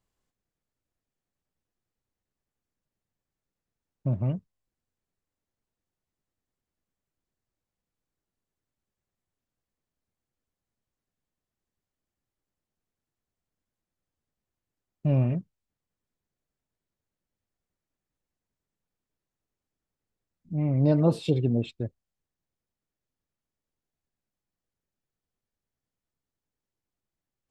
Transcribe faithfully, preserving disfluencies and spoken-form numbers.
Hı hı. Hı. Hı. Ne, nasıl çirkinleşti?